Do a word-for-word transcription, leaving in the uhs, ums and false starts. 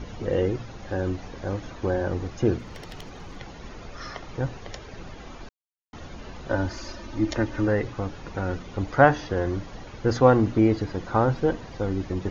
Okay, times L squared over two. Yeah. As you calculate for uh, compression, this one B is just a constant, so you can just